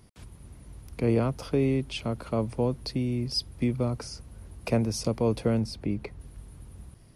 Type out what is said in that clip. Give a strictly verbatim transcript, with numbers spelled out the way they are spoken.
Gayatri Chakravorty Spivaks can the subaltern speak.